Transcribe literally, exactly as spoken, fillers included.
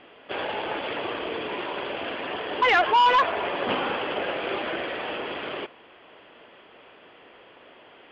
哎呀，好了。